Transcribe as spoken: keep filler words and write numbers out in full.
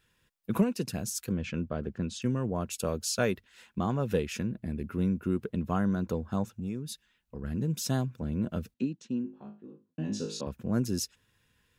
According to tests commissioned by the consumer watchdog site Mamavation and the Green Group Environmental Health News, a random sampling of eighteen popular brands of soft lenses